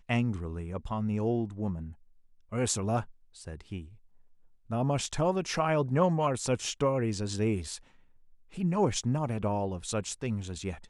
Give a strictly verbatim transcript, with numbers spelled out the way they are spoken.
angrily upon the old woman. "Ursula," said he, "thou must tell the child no more such stories as these. He knoweth not at all of such things as yet.